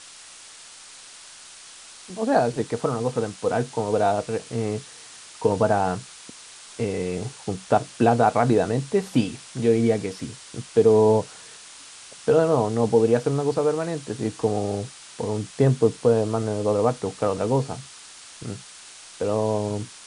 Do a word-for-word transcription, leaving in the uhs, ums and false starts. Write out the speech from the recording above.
O sea, si es que fuera una cosa temporal como para, re- eh, como para eh, juntar plata rápidamente, sí, yo diría que sí. Pero, pero de nuevo, no podría ser una cosa permanente, si es como por un tiempo después mandan de otra parte a buscar otra cosa. Mm. Pero